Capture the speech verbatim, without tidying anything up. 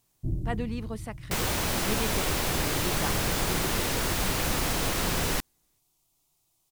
Pas de livre sacré, mais des textes, des arts, des